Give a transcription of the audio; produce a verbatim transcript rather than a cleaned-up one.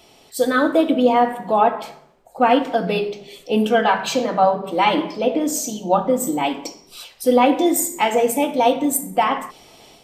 So now that we have got quite a bit introduction about light, let us see what is light. So light is, as I said, light is that